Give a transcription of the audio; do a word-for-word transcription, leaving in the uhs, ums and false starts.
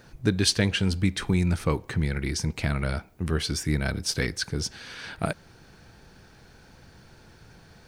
the distinctions between the folk communities in Canada versus the United States, because uh,